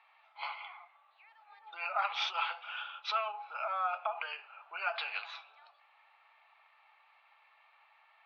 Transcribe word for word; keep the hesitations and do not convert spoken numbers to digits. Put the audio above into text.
Yeah, I'm sorry. So, uh, update. We got tickets.